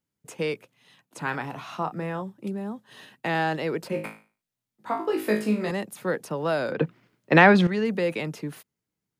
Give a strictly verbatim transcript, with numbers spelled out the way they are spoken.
take time. I had a Hotmail email, and it would take probably fifteen minutes for it to load. And I was really big into